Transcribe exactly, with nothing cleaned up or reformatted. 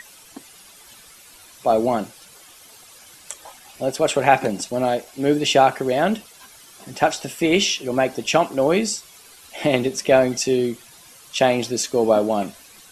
by one. Let's watch what happens. When I move the shark around and touch the fish, it'll make the chomp noise, and it's going to change the score by one.